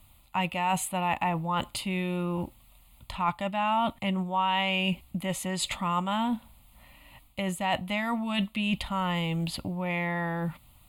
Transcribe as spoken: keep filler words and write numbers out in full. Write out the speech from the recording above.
I guess, that I, I want to talk about and why this is trauma is that there would be times where